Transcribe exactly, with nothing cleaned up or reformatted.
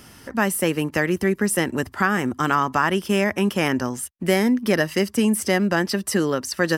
by saving thirty-three percent with Prime on all body care and candles. Then get a fifteen-stem bunch of tulips for just